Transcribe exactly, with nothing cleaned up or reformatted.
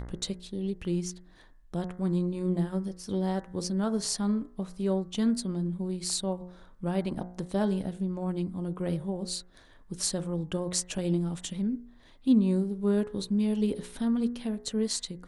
particularly pleased, but when he knew now that the lad was another son of the old gentleman who he saw riding up the valley every morning on a grey horse, with several dogs trailing after him, he knew the word was merely a family characteristic